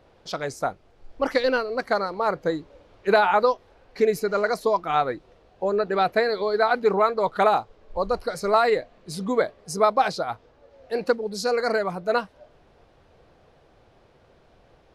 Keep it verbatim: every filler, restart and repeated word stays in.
shaqaystaan marka inaan annakana maartay idaacado kiniisada laga soo qaaday oo na dhibaataynay oo idaacaddii Rwanda oo kala oo dadka islaaya isguba isbaabaasha ah inta Muqdisho laga reebo haddana